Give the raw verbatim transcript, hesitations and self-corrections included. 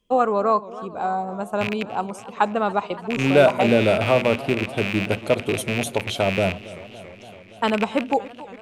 دور وراك يبقى مثلا يبقى مس- حد ما بحبوش ولا لا لا حاجة. لا، هذا كثير بتحبي، تذكرته اسمه مصطفى شعبان. انا بحبه